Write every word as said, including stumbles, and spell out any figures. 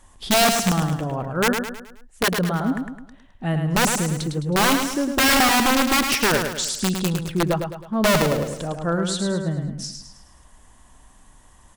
"Kiss my daughter," said the monk, "and listen to the voice of the Mother of the Church speaking through the humblest of her servants."